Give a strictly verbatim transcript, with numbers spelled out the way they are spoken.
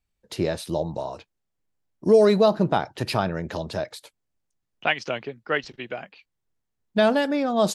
T S Lombard. Rory, welcome back to China in Context. Thanks, Duncan. Great to be back. Now, let me ask